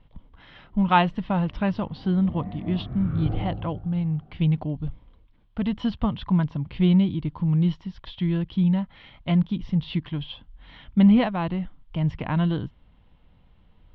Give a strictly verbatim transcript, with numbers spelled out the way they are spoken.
Hun rejste for halvtreds år siden rundt i Østen i et halvt år med en kvindegruppe. På det tidspunkt skulle man som kvinde i det kommunistisk styrede Kina angive sin cyklus. Men her var det ganske anderledes.